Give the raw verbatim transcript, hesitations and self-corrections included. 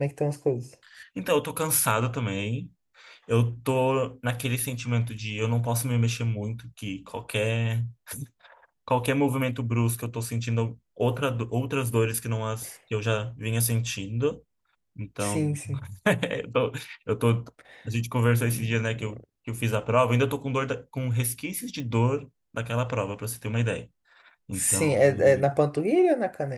Como é que estão as coisas? Então, eu tô cansado também. Eu tô naquele sentimento de eu não posso me mexer muito, que qualquer qualquer movimento brusco eu tô sentindo outra, do- outras dores que não as que eu já vinha sentindo. Então, Sim, sim. eu tô, eu tô- a gente conversou esses dias, né, que eu, que eu fiz a prova, ainda tô com dor, da- com resquícios de dor daquela prova, pra você ter uma ideia. Sim, Então, é, é na panturrilha ou na canela?